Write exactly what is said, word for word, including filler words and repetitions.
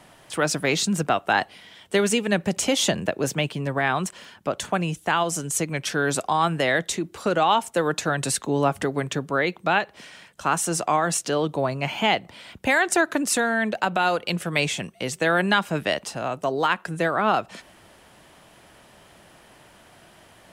reservations about that. There was even a petition that was making the rounds, about twenty thousand signatures on there to put off the return to school after winter break, but classes are still going ahead. Parents are concerned about information. Is there enough of it? Uh, the lack thereof.